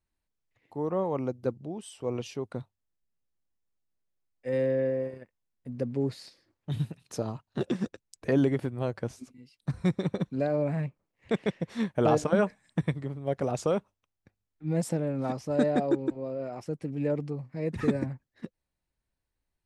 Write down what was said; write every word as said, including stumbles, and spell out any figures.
كورة ولا الدبوس ولا الشوكة؟ آه الدبوس. صح. ايه اللي جه في دماغك اصلا؟ ماشي. لا ولا حاجة. طيب. العصاية. جه في دماغك العصاية. مثلا العصاية أو عصاية البلياردو، حاجات كده.